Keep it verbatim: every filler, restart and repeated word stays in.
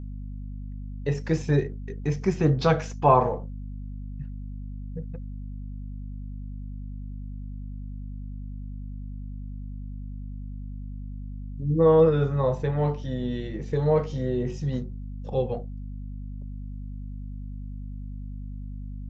Est-ce que c'est est-ce que c'est Jack Sparrow? Non, euh, non, c'est moi qui c'est moi qui suis trop bon.